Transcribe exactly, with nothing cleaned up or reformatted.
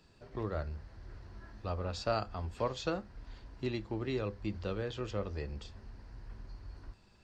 Plorant, l'abraçà amb força i li cobrí el pit de besos ardents.